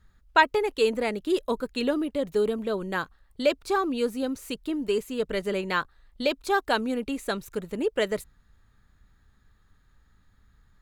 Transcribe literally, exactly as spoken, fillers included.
పట్టణ కేంద్రానికి ఒక కిలోమీటర్ దూరంలో ఉన్న లెప్చా మ్యూజియం సిక్కిం దేశీయ ప్రజలైన లెప్చా కమ్యూనిటీ సంస్కృతిని ప్రదర్శిస్తుంది.